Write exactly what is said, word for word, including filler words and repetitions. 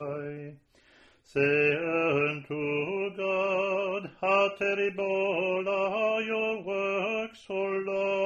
Say unto God, how terrible are your works, O Lord.